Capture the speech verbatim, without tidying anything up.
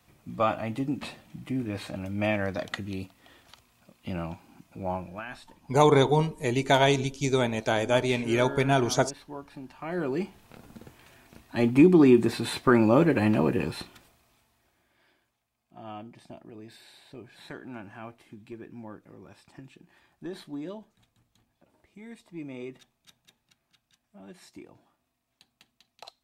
but I didn't do this in a manner that could be, you know, long lasting. Gaur egun, elikagai likidoen eta edarien iraupena luzatzen. This works entirely. I do believe this is spring loaded. I know it is. Uh, I'm just not really so certain on how to give it more or less tension. This wheel appears to be made of steel.